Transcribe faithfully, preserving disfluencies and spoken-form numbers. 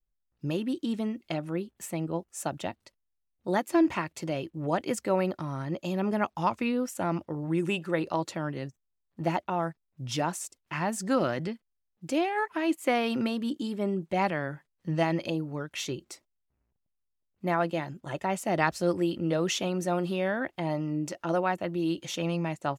maybe even every single subject. Let's unpack today what is going on, and I'm going to offer you some really great alternatives that are just as good, dare I say maybe even better than a worksheet. Now again, like I said, absolutely no shame zone here, and otherwise I'd be shaming myself